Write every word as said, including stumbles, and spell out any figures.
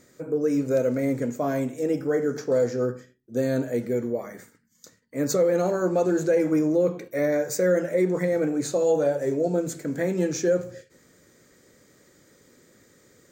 I believe that a man can find any greater treasure than a good wife. And so in honor of Mother's Day, we looked at Sarah and Abraham, and we saw that a woman's companionship